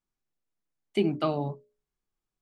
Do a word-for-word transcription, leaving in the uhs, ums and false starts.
สิงโต